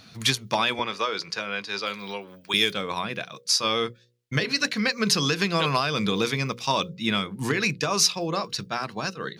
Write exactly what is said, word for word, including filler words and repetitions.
just buy one of those and turn it into his own little weirdo hideout. So maybe the commitment to living on an island or living in the pod, you know, really does hold up to bad weather even.